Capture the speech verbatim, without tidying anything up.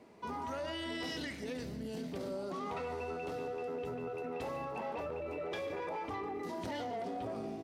Really gave me a buzz.